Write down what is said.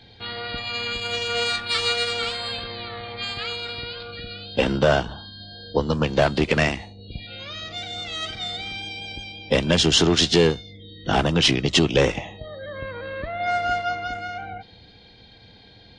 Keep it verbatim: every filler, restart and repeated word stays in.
എന്താ ഒന്നും മിണ്ടാണ്ടിരിക്കണേ? എന്നെ ശുശ്രൂഷിച്ച് താനങ്ങ് ക്ഷീണിച്ചുല്ലേ?